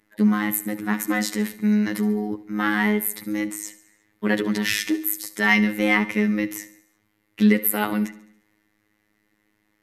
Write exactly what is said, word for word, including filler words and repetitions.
Du malst mit Wachsmalstiften, du malst mit oder du unterstützt deine Werke mit Glitzer und